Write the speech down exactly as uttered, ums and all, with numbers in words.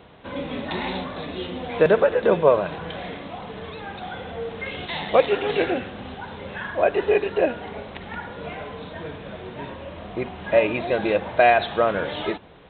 Dapat ada apa? What did you do? What did you do? He, hey, he's going to be a fast runner. It